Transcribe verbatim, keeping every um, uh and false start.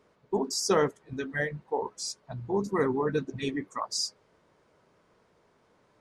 Both served in the Marine Corps and both were awarded the Navy Cross.